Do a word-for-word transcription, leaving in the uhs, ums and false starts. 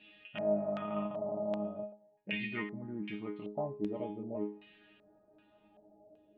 гідроакумулюючих електростанцій зараз зимою